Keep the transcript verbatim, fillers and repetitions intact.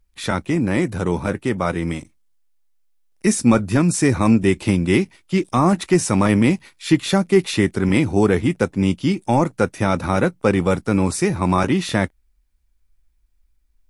क्षा के नए धरोहर के बारे में। इस माध्यम से हम देखेंगे कि आज के समय में शिक्षा के क्षेत्र में हो रही तकनीकी और तथ्याधारक परिवर्तनों से हमारी शैक्षिक